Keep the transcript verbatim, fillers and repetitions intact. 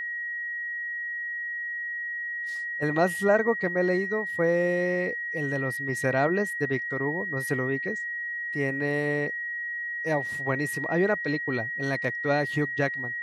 El más largo que me he leído fue el de Los Miserables de Víctor Hugo, no sé si lo ubiques. Tiene, eh, uf, buenísimo. Hay una película en la que actúa Hugh Jackman.